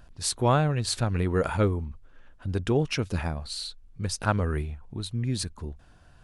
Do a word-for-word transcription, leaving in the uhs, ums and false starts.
The squire and his family were at home, and the daughter of the house, Miss Amory, was musical.